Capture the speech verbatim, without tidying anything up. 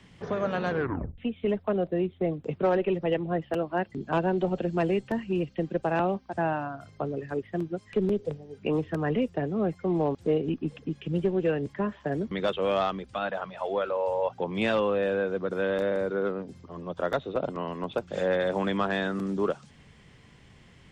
Fuego en la ladera. Difícil es cuando te dicen, es probable que les vayamos a desalojar, hagan dos o tres maletas y estén preparados para cuando les avisemos, ¿no? ¿Qué meten en esa maleta, no? Es como, eh, y, y ¿qué me llevo yo de mi casa, no? En mi caso, a mis padres, a mis abuelos, con miedo de, de, de perder nuestra casa, ¿sabes? No, no sé, es una imagen dura.